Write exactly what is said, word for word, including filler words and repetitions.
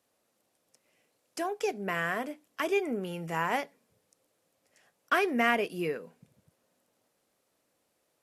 Don't get mad. I didn't mean that. I'm mad at you.